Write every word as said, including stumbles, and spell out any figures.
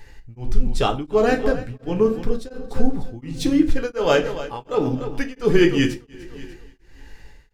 নতুন চালু করা একটা বিপণন প্রচার খুব হইচই ফেলে দেওয়ায় আমরা উত্তেজিত হয়ে গিয়েছি।